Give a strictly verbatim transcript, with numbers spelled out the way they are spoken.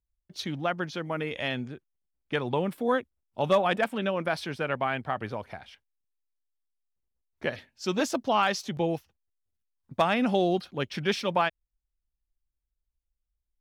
to leverage their money and get a loan for it. Although I definitely know investors that are buying properties all cash. Okay, so this applies to both buy and hold, like traditional buy